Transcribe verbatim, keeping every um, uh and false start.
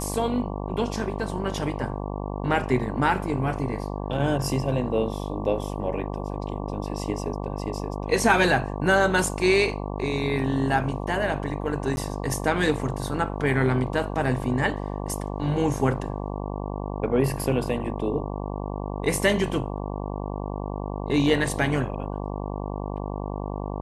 son dos chavitas o una chavita. Mártir, mártir, mártires. Ah, sí, salen dos, dos morritos aquí. Entonces sí es esta, sí es esta. Esa, vela. Nada más que eh, la mitad de la película, tú dices, está medio fuertezona, pero la mitad para el final está muy fuerte. ¿Pero dices que solo está en YouTube? Está en YouTube. Y en español.